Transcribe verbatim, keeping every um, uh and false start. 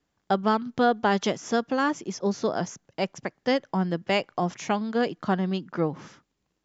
A bumper budget surplus is also expected on the back of stronger economic growth